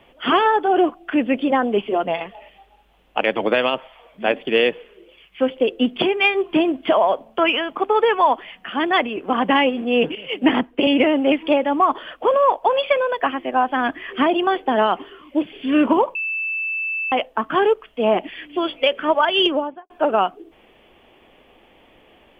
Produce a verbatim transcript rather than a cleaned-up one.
ハードロック好きなんですよね。ありがとうございます。大好きです。そしてイケメン店長ということでもかなり話題になっているんですけれども、このお店の中、長谷川さん入りましたら、もうすごく明るくて、そして可愛い技が